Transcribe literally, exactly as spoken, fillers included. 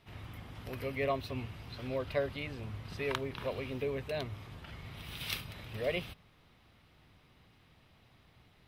we'll go get them some some more turkeys and see what we, what we can do with them. You ready?